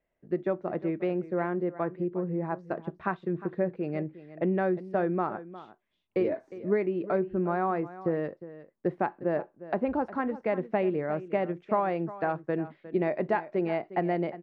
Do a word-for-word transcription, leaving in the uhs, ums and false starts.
the job that I do, being surrounded by people who have such a passion for cooking and, and know so much, it's yeah. really opened my eyes to the fact that I think I was kind of scared of failure. I was scared of trying stuff and, you know, adapting it and then it